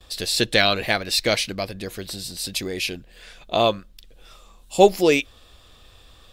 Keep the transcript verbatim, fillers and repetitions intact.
to sit down and have a discussion about the differences in the situation. Um, hopefully,